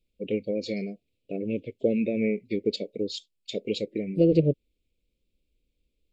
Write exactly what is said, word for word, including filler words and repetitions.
Hotel পাওয়া যায় না, তার মধ্যে কম দামে যেহেতু ছাত্র ছাত্রছাত্রী আমরা।